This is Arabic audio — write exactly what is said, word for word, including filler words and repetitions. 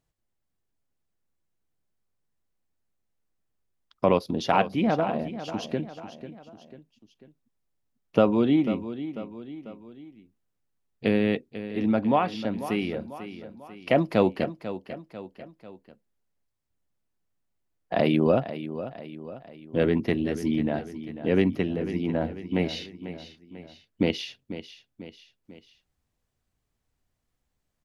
خلاص مش هعديها بقى يعني، مش مشكلة. طب قولي لي، آه، المجموعة الشمسية كم كوكب؟ ايوه ايوه ايوه يا بنت اللذينة، يا بنت اللذينة. ماشي ماشي ماشي ماشي ماشي.